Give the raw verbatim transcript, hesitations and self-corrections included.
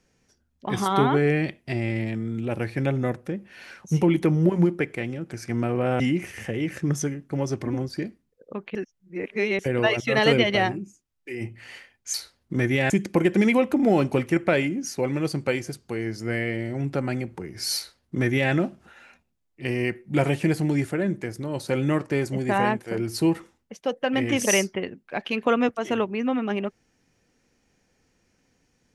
Ajá. Estuve en la región al norte, un Sí, pueblito muy, muy pequeño que se llamaba Ig, Heig, no sé cómo se pronuncia, ok, es pero al norte tradicionales de del allá. país. Sí, es mediano. Sí, porque también igual como en cualquier país, o al menos en países pues de un tamaño pues mediano, eh, las regiones son muy diferentes, ¿no? O sea, el norte es muy diferente Exacto. del sur. Es totalmente Es... diferente. Aquí en Colombia pasa lo Sí. mismo, me imagino.